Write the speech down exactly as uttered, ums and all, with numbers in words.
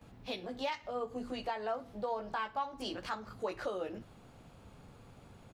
เห็นเมื่อกี้เออคุยคุยกันแล้วโดนตากล้องจีบแล้วทำขวยเขิน